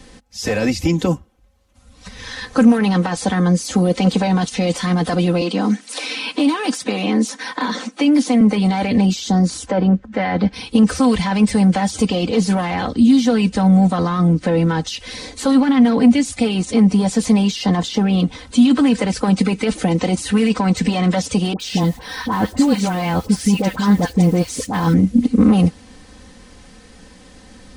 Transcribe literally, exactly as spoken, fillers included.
¿Será distinto? Good morning, Ambassador Mansour. Thank you very much for your time at W Radio. In our experience, uh, things in the United Nations that, in, that include having to investigate Israel usually don't move along very much. So we want to know, in this case, in the assassination of Shireen, do you believe that it's going to be different, that it's really going to be an investigation uh, to Israel to see their conduct in this, um, I mean,